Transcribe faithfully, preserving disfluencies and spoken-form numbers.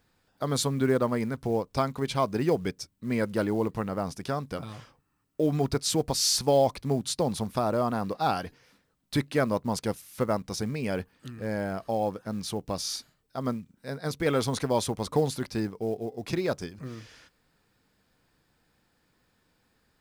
ja, men som du redan var inne på, Tankovic hade det jobbigt med Gagliolo på den här vänsterkanten. Ja. Och mot ett så pass svagt motstånd som Färöarna ändå är, tycker jag ändå att man ska förvänta sig mer mm. eh, av en så pass, ja, men, en, en spelare som ska vara så pass konstruktiv och, och, och kreativ. Mm.